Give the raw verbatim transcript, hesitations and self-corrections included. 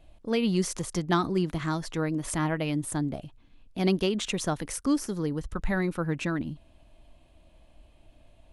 Lady Eustace did not leave the house during the Saturday and Sunday, and engaged herself exclusively with preparing for her journey.